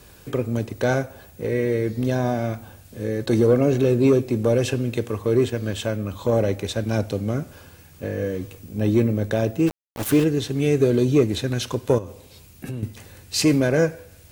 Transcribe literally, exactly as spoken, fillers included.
Πραγματικά ε, μια, ε, το γεγονός δηλαδή ότι μπορέσαμε και προχωρήσαμε σαν χώρα και σαν άτομα ε, να γίνουμε κάτι, οφείλεται σε μια ιδεολογία και σε ένα σκοπό. Σήμερα